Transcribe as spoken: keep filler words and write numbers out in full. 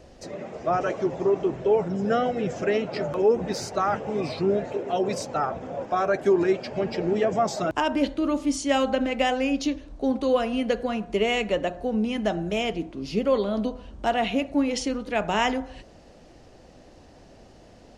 Para que o produtor não enfrente obstáculos junto ao Estado, para que o leite continue avançando. A abertura oficial da Mega Leite contou ainda com a entrega da Comenda Mérito Girolando para reconhecer o trabalho